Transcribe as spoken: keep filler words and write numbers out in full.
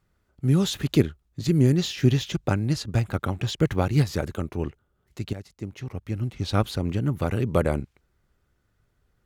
مےٚ ٲس فکر ز میٲنس شُرس چھ پننس بینک اکاونٹس پیٹھ واریاہ زیادٕ کنٹرول تکیاز تم چھ رۄپین ہند حساب سمجنہٕ ورٲے بڑان۔